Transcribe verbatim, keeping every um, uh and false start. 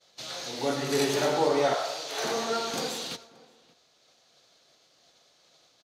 ubwo ntegereje raporo ya